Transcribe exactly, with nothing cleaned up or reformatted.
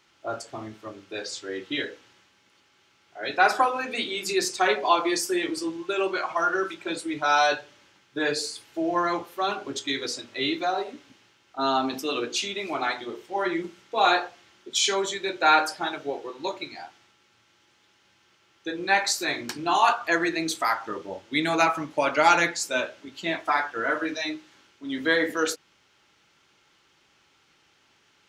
That's coming from this right here. All right, that's probably the easiest type. Obviously, it was a little bit harder because we had this four out front, which gave us an A value. Um, it's a little bit cheating when I do it for you, but it shows you that that's kind of what we're looking at. The next thing, not everything's factorable. We know that from quadratics, that we can't factor everything. When you very first